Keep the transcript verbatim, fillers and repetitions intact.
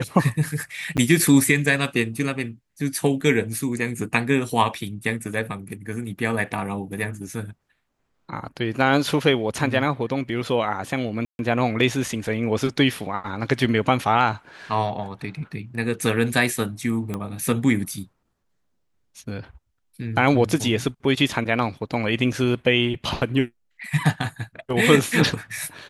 你就出现在那边，就那边就凑个人数这样子，当个花瓶这样子在旁边，可是你不要来打扰我们这样子是。啊，对，当然，除非我参加那嗯，个活动，比如说啊，像我们参加那种类似新声音，我是队服啊，那个就没有办法啦。哦哦，对对对，那个责任在身就没有办法，身不由己。是，当然我嗯嗯，我自己也是不会去参加那种活动的，一定是被朋友或者是